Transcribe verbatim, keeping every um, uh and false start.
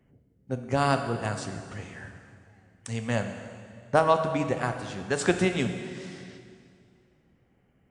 that God will answer your prayer. Amen. That ought to be the attitude. Let's continue.